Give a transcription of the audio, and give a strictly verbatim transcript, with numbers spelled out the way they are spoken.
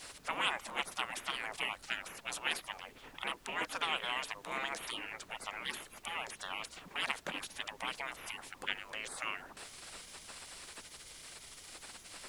The wind to which they were steering very close was westerly, and it bore to their ears a booming sound which a mist downstairs might have pierced through the bottom of the surf upon a loose shore.